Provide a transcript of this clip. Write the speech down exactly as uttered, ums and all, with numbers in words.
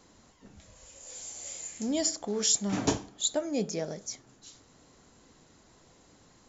мне скучно что мне делать